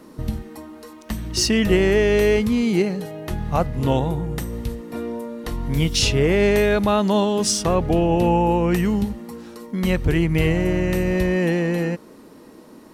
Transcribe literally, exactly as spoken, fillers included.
Селение одно, ничем оно собою не примет.